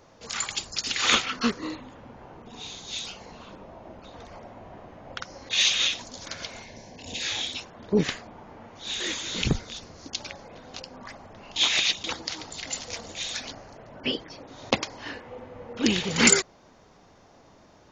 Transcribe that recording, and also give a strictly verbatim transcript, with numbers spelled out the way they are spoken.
Beat. Breathe in.